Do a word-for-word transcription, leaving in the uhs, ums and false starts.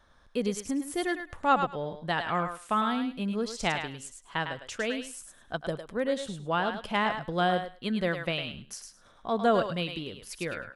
It is considered probable that our fine English tabbies have a trace of the British wildcat blood in their veins, although it may be obscure.